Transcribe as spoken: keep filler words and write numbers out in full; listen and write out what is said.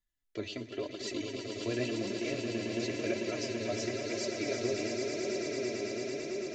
Por ejemplo, si fuera en un invierno, si fuera fase clasificatoria,